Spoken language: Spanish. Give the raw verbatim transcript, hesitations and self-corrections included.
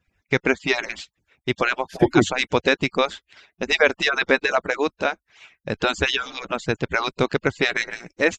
¿Qué prefieres? Y ponemos como casos hipotéticos. Es divertido, depende de la pregunta. Entonces yo, no sé, te pregunto, ¿qué prefieres? ¿Esto